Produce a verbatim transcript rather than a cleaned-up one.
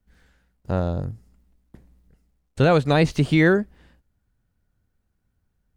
Uh, so that was nice to hear.